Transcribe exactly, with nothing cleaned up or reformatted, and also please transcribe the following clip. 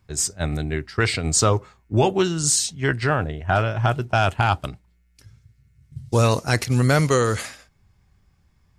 and the nutrition. So what was your journey? How did, how did that happen? Well, I can remember